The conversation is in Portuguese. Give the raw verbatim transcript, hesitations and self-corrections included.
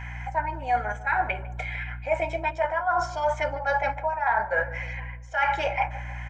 essa menina, sabe? Recentemente até lançou a segunda temporada. Só que